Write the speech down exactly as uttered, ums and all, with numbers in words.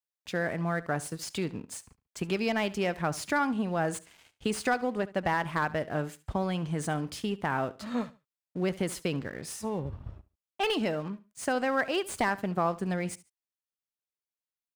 and more aggressive students. To give you an idea of how strong he was, he struggled with the bad habit of pulling his own teeth out with his fingers. Oh. Anywho, so there were eight staff involved in the re-